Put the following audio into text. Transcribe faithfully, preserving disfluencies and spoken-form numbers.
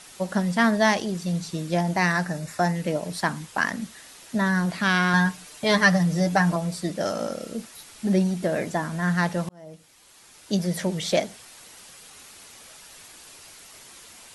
我可能像在疫情期间，大家可能分流上班，那他因为他可能是办公室的 leader 这样，那他就会一直出现。